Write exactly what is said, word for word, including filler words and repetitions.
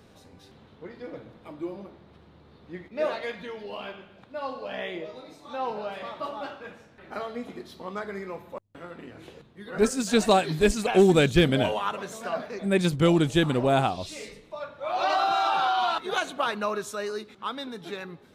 What are you doing? I'm doing one. You, no, you're not gonna do one. No way. Well, no way. I don't need to get small. I'm not gonna get no fucking hernia. This is just like this is all their gym, isn't it? Out of his stomach. And they just build a gym in a warehouse. You guys have probably noticed lately. I'm in the gym.